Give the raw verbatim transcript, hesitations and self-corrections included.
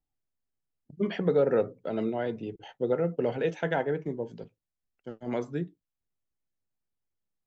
أنا بحب أجرب، أنا من النوعية دي بحب أجرب، ولو لقيت حاجة عجبتني بفضل. فاهم قصدي؟